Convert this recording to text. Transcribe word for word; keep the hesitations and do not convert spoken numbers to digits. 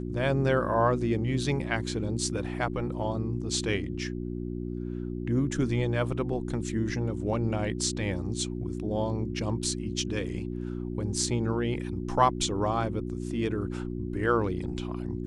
Then there are the amusing accidents that happen on the stage. Due to the inevitable confusion of one-night stands with long jumps each day, when scenery and props arrive at the theater barely in time,